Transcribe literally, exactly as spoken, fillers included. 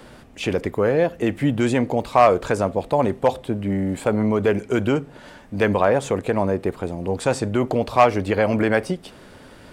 chez la T C O R. Et puis, deuxième contrat euh, très important, les portes du fameux modèle E deux d'Embraer sur lequel on a été présent. Donc ça, c'est deux contrats, je dirais, emblématiques.